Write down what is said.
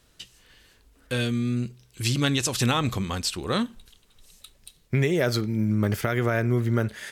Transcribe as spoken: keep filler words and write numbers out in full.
Ähm, wie man jetzt auf den Namen kommt, meinst du, oder? Nee, also meine Frage war ja nur, wie man